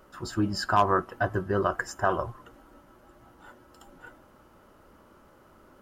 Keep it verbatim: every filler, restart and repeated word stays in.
It was rediscovered at the Villa Castello.